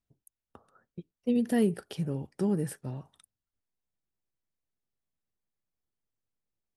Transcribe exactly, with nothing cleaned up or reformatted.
行ってみたいけど、どうですか？